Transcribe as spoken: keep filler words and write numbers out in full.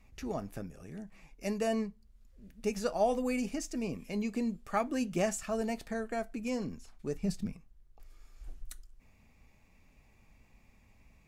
too unfamiliar. And then takes it all the way to histamine. And you can probably guess how the next paragraph begins with histamine.